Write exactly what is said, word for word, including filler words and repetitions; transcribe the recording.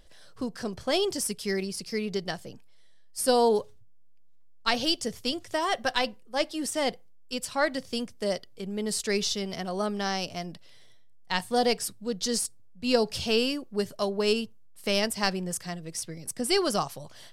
who complained to security. Security did nothing. So I hate to think that, but I, like you said, it's hard to think that administration and alumni and athletics would just be okay with away fans having this kind of experience, because it was awful.